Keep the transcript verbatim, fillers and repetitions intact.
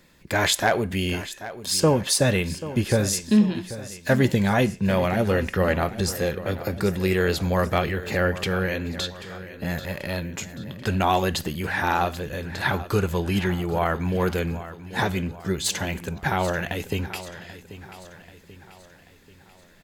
Gosh, that would be, Gosh, that would be so upsetting so because mm-hmm. everything I know and I learned growing up is that a, a good leader is more about your character and, and and the knowledge that you have and how good of a leader you are more than having brute strength and power. And I think